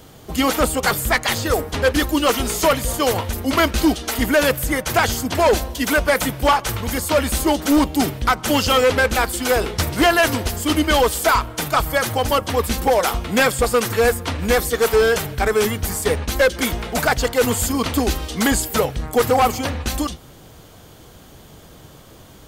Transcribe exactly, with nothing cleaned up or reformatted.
Qui ont tension cap saccaché et bien qu'on a une solution ou même tout qui veut retirer tâche sous peau qui veut perdre poids nous avons une solution pour tout avec bon genre remède naturel relez-nous sur numéro ça pour faire commande produit pour là neuf soixante-treize neuf cinquante et un quatre-vingt-huit dix-sept et puis vous pouvez checker nous surtout Miss Flow côté où jouer tout